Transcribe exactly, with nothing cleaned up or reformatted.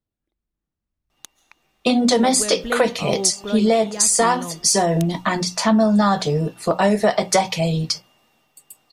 In domestic cricket, he led South Zone and Tamil Nadu for over a decade.